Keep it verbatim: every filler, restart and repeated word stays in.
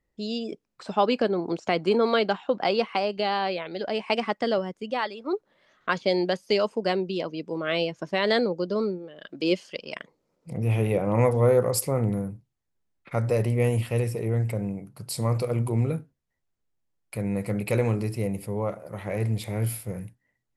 في صحابي كانوا مستعدين ان هم يضحوا بأي حاجة، يعملوا أي حاجة حتى لو هتيجي عليهم عشان بس يقفوا جنبي أو يبقوا معايا. ففعلا وجودهم بيفرق يعني. دي حقيقة. أنا وأنا صغير أصلا حد قريب يعني خالي تقريبا كان كنت سمعته قال جملة. كان كان بيكلم والدتي يعني، فهو راح قايل مش عارف